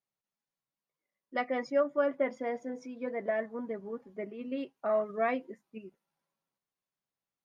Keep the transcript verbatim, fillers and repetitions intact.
La canción fue el tercer sencillo del álbum debut de Lily, All Right Still.